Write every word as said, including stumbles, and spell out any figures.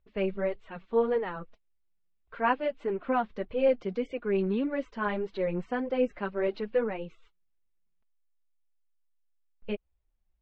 favorites have fallen out. Kravitz and Croft appeared to disagree numerous times during Sunday's coverage of the race.